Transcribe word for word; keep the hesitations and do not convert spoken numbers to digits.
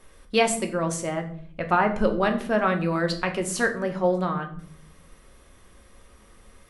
"Yes," the girl said. "If I put one foot on yours, I could certainly hold on."